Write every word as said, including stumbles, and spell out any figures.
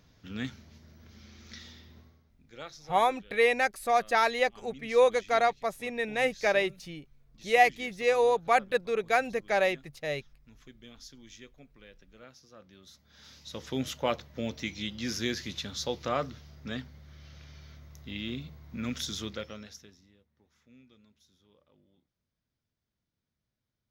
हम ट्रेनक शौचालयक उपयोग करब पसिन्न नहि करैत छी किएकि जे ओ बड्ड दुर्गन्ध करैत छैक। Não foi bem uma cirurgia completa, graças a Deus. Só foi uns quatro pontos que dizer que tinha saltado, né? E não precisou daquela anestesia profunda, não precisou